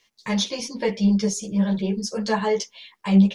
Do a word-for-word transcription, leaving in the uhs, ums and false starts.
Anschließend verdiente sie ihren Lebensunterhalt, einige